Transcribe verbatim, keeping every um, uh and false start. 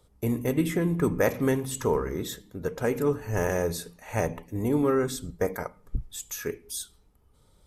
In addition to Batman stories, the title has had numerous back-up strips.